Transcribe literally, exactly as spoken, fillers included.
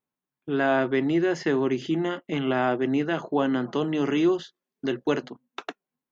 La avenida se origina en la avenida Juan Antonio Ríos del Puerto.